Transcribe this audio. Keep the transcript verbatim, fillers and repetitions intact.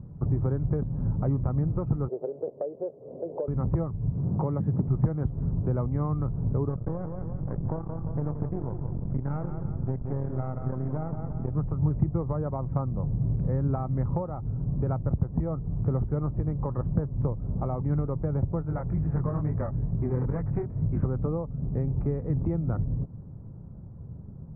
los diferentes ayuntamientos en los diferentes países en coordinación con las instituciones de la Unión Europea, con el objetivo final de que la realidad de nuestros municipios vaya avanzando en la mejora de la percepción que los ciudadanos tienen con respecto a la Unión Europea después de la crisis económica y del Brexit, y sobre todo en que entiendan